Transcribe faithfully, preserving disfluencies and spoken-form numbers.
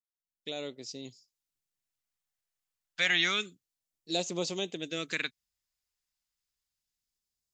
Claro que sí. Pero yo, lastimosamente, me tengo que